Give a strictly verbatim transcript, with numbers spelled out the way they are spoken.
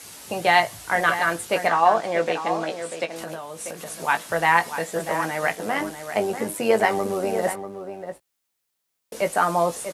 can get are not nonstick at all, and your bacon might stick to those, so just watch for that. This is the one I recommend. And you can see as I'm removing this, it's almost